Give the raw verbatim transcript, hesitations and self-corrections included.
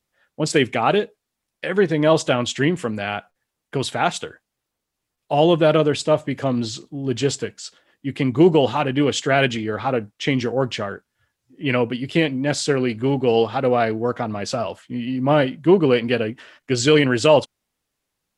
Once they've got it, everything else downstream from that goes faster. All of that other stuff becomes logistics. You can Google how to do a strategy or how to change your org chart, you know, but you can't necessarily Google, how do I work on myself? You might Google it and get a gazillion results.